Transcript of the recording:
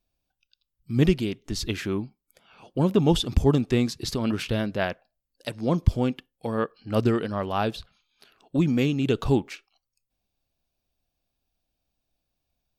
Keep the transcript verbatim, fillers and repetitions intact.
mitigate this issue, one of the most important things is to understand that at one point or another in our lives, we may need a coach.